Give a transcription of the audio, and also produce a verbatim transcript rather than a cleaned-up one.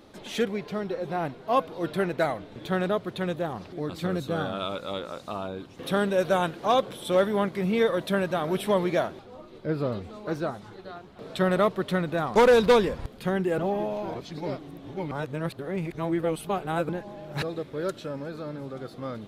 Should we turn it on up or turn it down? Turn it up or turn it down? Or turn it down? Uh, uh, uh, turn the adhan up so everyone can hear, or turn it down? Which one we got? Adhan. Adhan. Turn it up or turn it down? Turn it dolje. Turn it on. No, we will spot. Da pojačamo ezan ili da ga smanjimo?